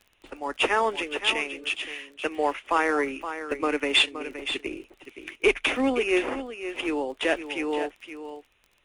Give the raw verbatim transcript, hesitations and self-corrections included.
The more challenging the change, the more fiery the motivation needs to be. It truly is fuel, jet fuel,